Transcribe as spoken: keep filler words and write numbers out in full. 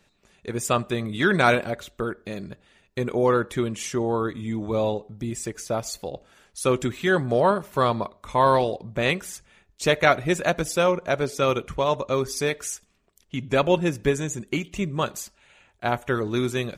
if it's something you're not an expert in, in order to ensure you will be successful. So to hear more from Carl Banks, check out his episode, episode twelve oh six. He doubled his business in eighteen months after losing